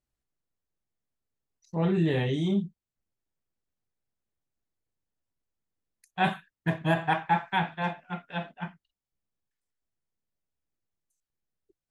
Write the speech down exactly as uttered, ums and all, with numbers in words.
Olha aí.